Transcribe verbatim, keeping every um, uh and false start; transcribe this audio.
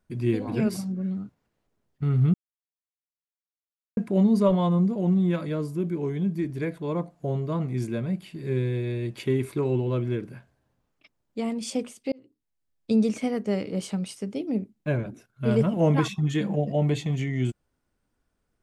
diyebiliriz. Bilmiyordum bunu. Hı hı. Hep onun zamanında onun ya- yazdığı bir oyunu di- direkt olarak ondan izlemek e, keyifli ol olabilirdi. Yani Shakespeare İngiltere'de yaşamıştı değil mi? Evet. Aha. Birleşik on beşinci. o- Krallık. on beşinci yüzyıl